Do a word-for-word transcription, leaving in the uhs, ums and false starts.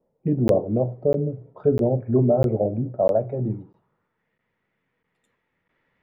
Edward Norton présente l'hommage rendu par l'Académie.